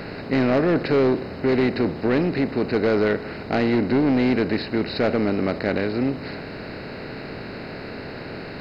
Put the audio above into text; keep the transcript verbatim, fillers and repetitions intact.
In order to really to bring people together, uh, you do need a dispute settlement mechanism.